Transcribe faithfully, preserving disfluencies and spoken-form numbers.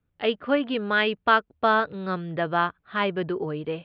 ꯑꯩꯈꯣꯏꯒꯤ ꯃꯥꯏ ꯄꯥꯛꯄ ꯉꯝꯗꯕ ꯍꯥꯏꯕꯗꯨ ꯑꯣꯏꯔꯦ꯫